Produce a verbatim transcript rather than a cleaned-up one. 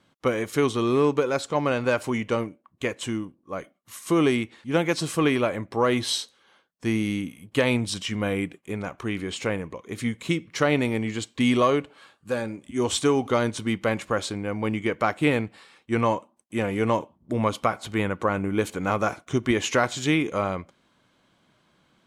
but it feels a little bit less common, and therefore you don't get to like fully, you don't get to fully like embrace the gains that you made in that previous training block. If you keep training and you just deload, then you're still going to be bench pressing. And when you get back in, you're not, you know, you're not almost back to being a brand new lifter. Now that could be a strategy. Um,